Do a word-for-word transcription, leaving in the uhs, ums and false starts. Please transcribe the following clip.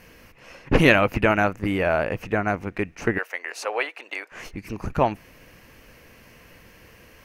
you know, if you don't have the uh, if you don't have a good trigger finger. So what you can do, you can click on